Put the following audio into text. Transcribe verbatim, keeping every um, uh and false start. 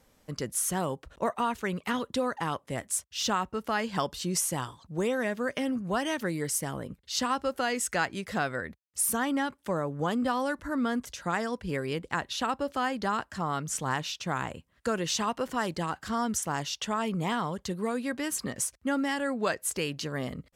scented soap, or offering outdoor outfits, Shopify helps you sell. Wherever and whatever you're selling, Shopify's got you covered. Sign up for a one dollar per month trial period at shopify.com slash try. Go to shopify.com slash try now to grow your business, no matter what stage you're in.